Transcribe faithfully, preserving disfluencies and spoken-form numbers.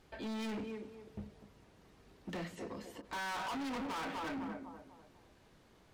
i desilo se. A, on ima parfem.